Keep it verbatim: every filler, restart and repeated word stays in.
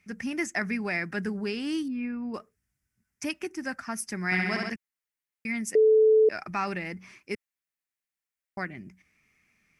the paint is everywhere, but the way you take it to the customer and what the experience about it is important.